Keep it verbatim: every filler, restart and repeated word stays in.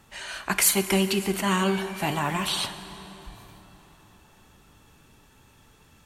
Ac sfe gaid i ddal fel arall.